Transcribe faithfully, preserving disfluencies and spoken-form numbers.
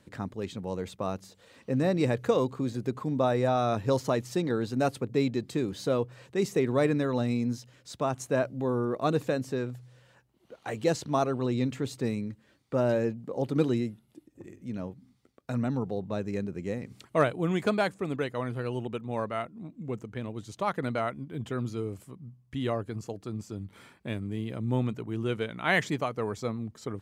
compilation of all their spots. And then you had Coke, who's the Kumbaya Hillside Singers, and that's what they did too. So they stayed right in their lanes, spots that were unoffensive, I guess moderately interesting, but ultimately, you know, unmemorable by the end of the game. All right. When we come back from the break, I want to talk a little bit more about what the panel was just talking about in, in terms of P R consultants and and the uh, moment that we live in. I actually thought there were some sort of